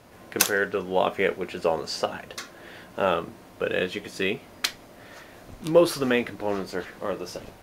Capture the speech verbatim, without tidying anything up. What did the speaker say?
compared to the Lafayette, which is on the side. Um, but as you can see, most of the main components are, are the same.